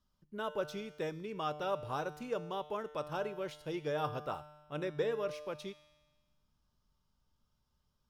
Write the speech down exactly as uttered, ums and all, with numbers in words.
ઘટના પછી તેમની માતા ભારથી અમ્મા પણ પથારીવશ થઈ ગયા હતા અને બે વર્ષ પછી